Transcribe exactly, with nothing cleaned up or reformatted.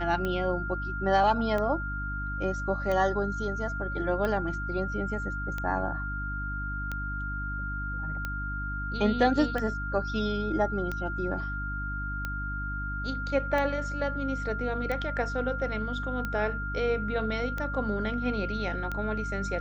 me da miedo un poquito, me daba miedo escoger algo en ciencias porque luego la maestría en ciencias es pesada. Claro. Y, Entonces, y, pues escogí la administrativa. ¿Y qué tal es la administrativa? Mira que acá solo tenemos como tal eh, biomédica como una ingeniería, no como licenciatura.